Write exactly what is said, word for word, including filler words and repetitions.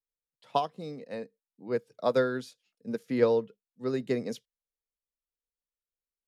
talking and with others in the field, really getting